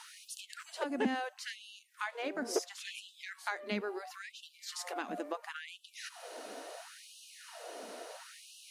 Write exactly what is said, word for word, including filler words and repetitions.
Talk about our neighbor, just, our neighbor Ruth Reich has just come out with a book on